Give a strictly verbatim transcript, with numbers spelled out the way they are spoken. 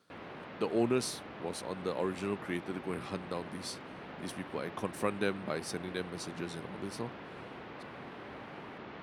the onus was on the original creator to go and hunt down these these people and confront them by sending them messages and all this. So